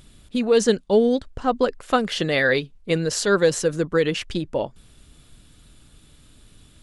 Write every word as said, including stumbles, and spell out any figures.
He was an old public functionary in the service of the British people.